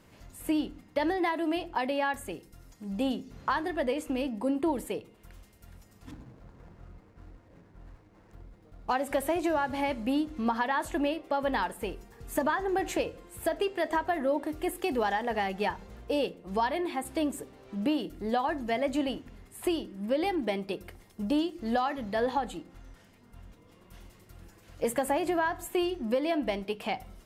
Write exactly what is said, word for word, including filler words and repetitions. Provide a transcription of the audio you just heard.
सी तमिलनाडु में अडेयार से, डी आंध्र प्रदेश में गुंटूर से। और इसका सही जवाब है बी महाराष्ट्र में पवनार से। सवाल नंबर छह, सती प्रथा पर रोक किसके द्वारा लगाया गया? ए Warren Hastings, B Lord वेलेजुली, C William Bentinck, D Lord Dalhousie. इसका सही जवाब सी विलियम बेंटिक है।